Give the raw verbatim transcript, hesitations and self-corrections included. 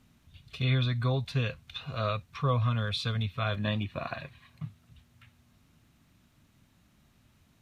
Okay, here's a gold tip, uh, Pro Hunter seventy-five ninety-five.